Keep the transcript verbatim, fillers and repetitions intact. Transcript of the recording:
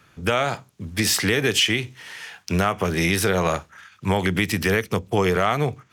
da bi sljedeći napadi Izraela mogli biti direktno po Iranu,